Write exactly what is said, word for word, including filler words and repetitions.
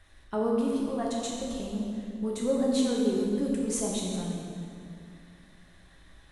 I will give you a letter to the king, which will ensure you a good reception from him.